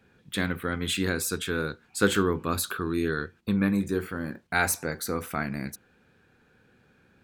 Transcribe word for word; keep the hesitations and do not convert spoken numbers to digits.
Jennifer, I mean, she has such a such a robust career in many different aspects of finance.